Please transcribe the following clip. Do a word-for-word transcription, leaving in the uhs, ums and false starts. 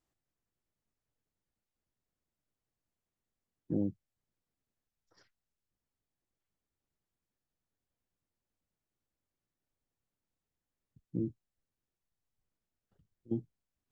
مم. مم. مم.